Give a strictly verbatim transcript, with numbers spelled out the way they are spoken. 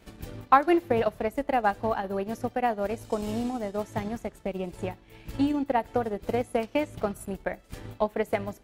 Arwin Freight ofrece trabajo a dueños operadores con mínimo de dos años de experiencia y un tractor de tres ejes con sleeper. Ofrecemos